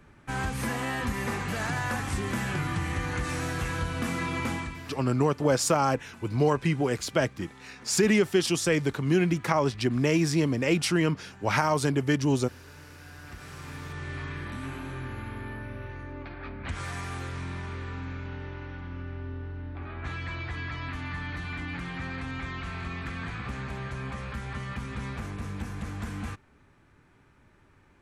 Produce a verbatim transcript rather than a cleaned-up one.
On the Northwest side with more people expected. City officials say the community college gymnasium and atrium will house individuals.